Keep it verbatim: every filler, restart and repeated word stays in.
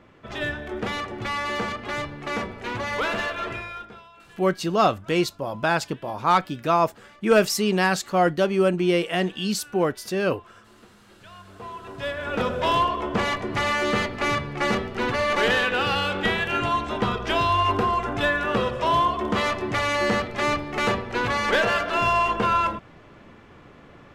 Sports you love: baseball, basketball, hockey, golf, U F C, NASCAR, W N B A, and esports too.